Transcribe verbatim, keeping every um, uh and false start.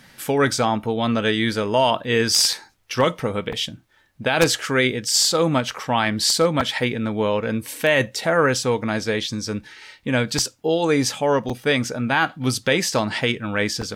For example, one that I use a lot is drug prohibition. That has created so much crime, so much hate in the world, and fed terrorist organizations and, you know, just all these horrible things. And that was based on hate and racism.